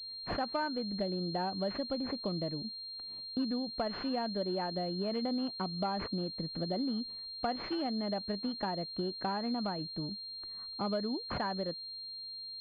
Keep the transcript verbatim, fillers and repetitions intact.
ಸಫಾವಿದ್ಗಳಿಂದ ವಶಪಡಿಸಿಕೊಂಡರು. ಇದು ಪರ್ಷಿಯಾ ದೊರೆಯಾದ ಎರಡನೇ ಅಬ್ಬಾಸ್ ನೇತೃತ್ವದಲ್ಲಿ ಪರ್ಷಿಯನ್ನರ ಪ್ರತೀಕಾರಕ್ಕೆ ಕಾರಣವಾಯಿತು. ಅವರು ಸಾವಿರದ